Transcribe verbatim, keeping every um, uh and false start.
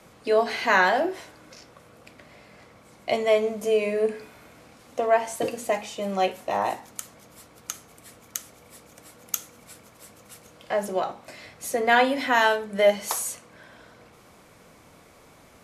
you'll have, and then do the rest of the section like that as well. So now you have this